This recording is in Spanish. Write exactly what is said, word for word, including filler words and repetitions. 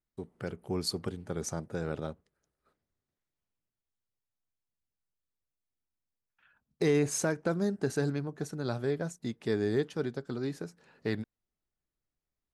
Súper cool, súper interesante, de verdad. Exactamente, ese es el mismo que hacen en Las Vegas y que de hecho, ahorita que lo dices, en